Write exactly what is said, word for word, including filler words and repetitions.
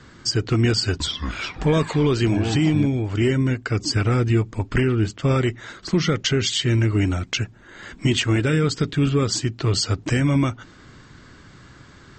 desetom mjesecu. Polako ulazimo u zimu, vrijeme kad se radio po prirodi stvari sluša češće nego inače. Mi ćemo i dalje ostati uz vas i to sa temama